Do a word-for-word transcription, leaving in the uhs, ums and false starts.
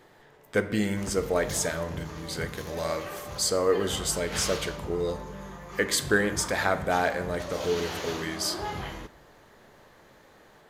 the beings of like sound and music and love. So it was just like such a cool experience to have that in like the Holy of Holies.